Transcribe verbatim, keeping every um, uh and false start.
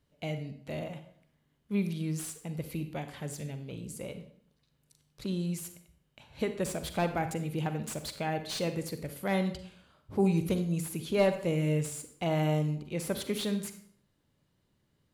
and the reviews and the feedback has been amazing. Please hit the subscribe button if you haven't subscribed. Share this with a friend who you think needs to hear this, and your subscriptions